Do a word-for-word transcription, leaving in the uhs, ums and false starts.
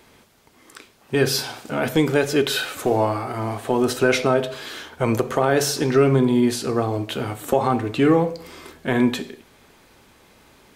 Yes, I think that's it for uh, for this flashlight. Um, the price in Germany is around uh, four hundred euro, and